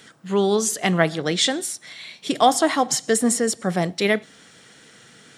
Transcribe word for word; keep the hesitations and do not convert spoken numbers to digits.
rules and regulations. He also helps businesses prevent data